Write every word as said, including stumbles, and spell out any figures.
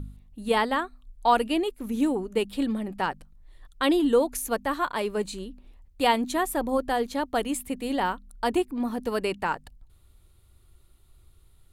याला 'organic view' देखील म्हणतात आणि लोक स्वतःऐवजी त्यांच्या सभोवतालच्या परिस्थितीला अधिक महत्त्व देतात.